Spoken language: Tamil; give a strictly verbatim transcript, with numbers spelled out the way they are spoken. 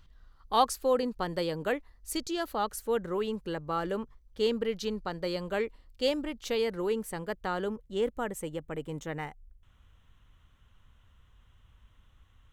ஆக்ஸ்ஃபோர்டின் பந்தயங்கள் city of Oxford rowing கிளப்பாலும், கேம்பிரிட்ஜின் பந்தயங்கள் Cambridgeshire rowing சங்கத்தாலும் ஏற்பாடு செய்யப்படுகின்றன.